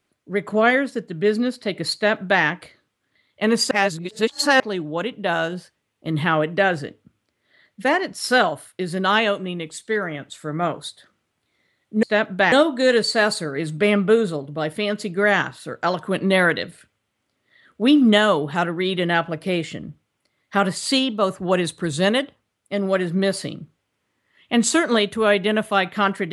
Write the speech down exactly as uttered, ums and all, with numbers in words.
requires that the business take a step back and assess exactly what it does and how it does it. That itself is an eye-opening experience for most. No step back. No good assessor is bamboozled by fancy graphs or eloquent narrative. We know how to read an application, how to see both what is presented and what is missing, and certainly to identify contradictions